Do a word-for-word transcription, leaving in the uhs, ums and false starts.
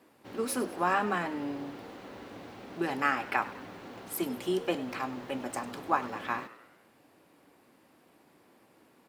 รู้สึกว่ามันเบื่อหน่ายกับสิ่งที่เป็นทำเป็นประจำทุกวันเหรอคะ